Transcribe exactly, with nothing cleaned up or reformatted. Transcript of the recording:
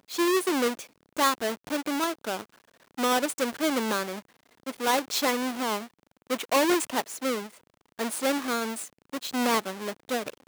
She was a neat, dapper, pink and white girl, modest and prim in manner, with light shiny hair, which always kept smooth, and slim hands, which never looked dirty.